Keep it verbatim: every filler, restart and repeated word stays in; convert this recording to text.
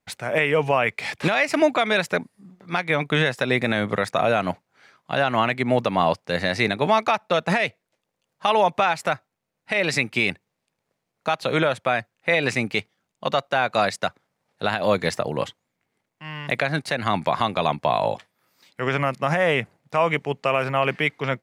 Sitä ei ole vaikeaa. No ei se munkaan mielestä, mäkin olen kyseistä liikenneympyrästä ajanut, ajanut ainakin muutamaan otteeseen siinä, kun vaan katsoo, että hei, haluan päästä Helsinkiin. Katso ylöspäin, Helsinki, ota tää kaista ja lähde oikeasta ulos. Mm. Eikä se nyt sen hampa, hankalampaa ole. Joku sanoo, että no hei, Taukiputtalaisena oli pikkusen